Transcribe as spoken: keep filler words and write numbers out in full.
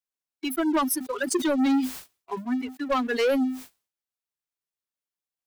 Tiffin box தொலைச்சிட்டோமே, அம்மா திட்டுவாங்களே.